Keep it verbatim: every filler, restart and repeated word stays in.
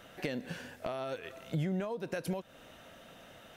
Second, uh, you know that that's most